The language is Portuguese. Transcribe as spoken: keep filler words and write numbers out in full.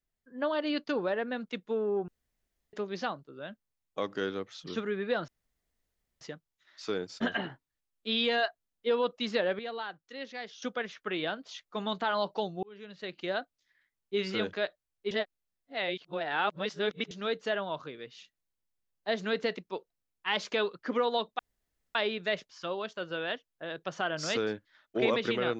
Não era YouTube, era mesmo tipo televisão, estás a ver? Ok, já percebi. Sobrevivência. Sim, sim. E uh, eu vou-te dizer, havia lá três gajos super experientes que montaram lá com música e não sei o quê. E diziam sim. que... E já, é, é, mas as noites eram horríveis. As noites é tipo... Acho que quebrou logo para aí dez pessoas, estás a ver? A passar a noite. Sim. Porque, imagina,